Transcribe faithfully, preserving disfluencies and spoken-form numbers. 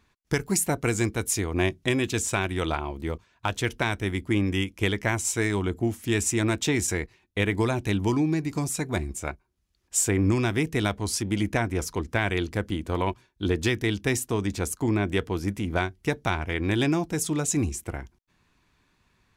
Per questa presentazione è necessario l'audio. Accertatevi quindi che le casse o le cuffie siano accese e regolate il volume di conseguenza. Se non avete la possibilità di ascoltare il capitolo, leggete il testo di ciascuna diapositiva che appare nelle note sulla sinistra.